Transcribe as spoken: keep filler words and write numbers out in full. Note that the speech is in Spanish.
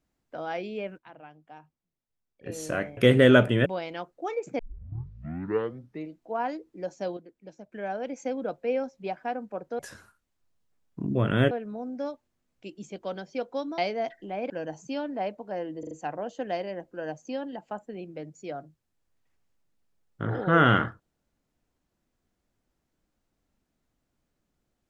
Todo ahí em- arranca. Exacto. Eh, ¿Quieres leer la primera? bueno, ¿cuál es el durante el cual los, eu- los exploradores europeos viajaron por todo Bueno, a ver, el mundo que- y se conoció como la era, la era de exploración, la época del desarrollo, la era de la exploración, la fase de invención? Uy, ajá.